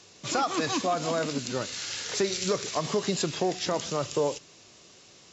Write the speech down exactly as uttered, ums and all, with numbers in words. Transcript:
What's up? They're sliding all over the joint. See, look, I'm cooking some pork chops and I thought,